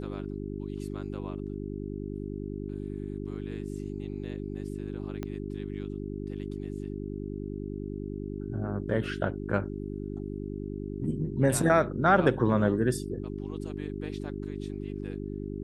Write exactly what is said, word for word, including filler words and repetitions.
de verdim. O X-Men'de vardı. Ee, böyle zihninle nesneleri hareket ettirebiliyordun. Telekinezi. beş dakika. Mesela Yani nerede ya bunu kullanabiliriz ki? ya bunu tabii beş dakika için değil de